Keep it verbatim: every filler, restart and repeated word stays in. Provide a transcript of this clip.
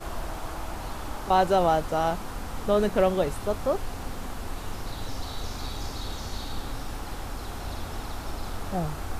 맞아, 맞아. 너는 그런 거 있어, 또? 어.